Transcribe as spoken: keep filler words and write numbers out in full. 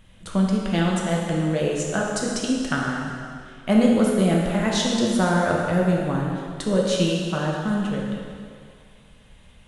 Twenty pounds had been raised up to tea time, and it was the impassioned desire of everyone to achieve five hundred.